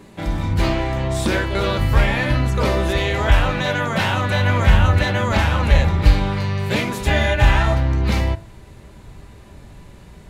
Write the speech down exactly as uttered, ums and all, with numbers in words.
Circle of friends goes around and around and around and around, and things turn out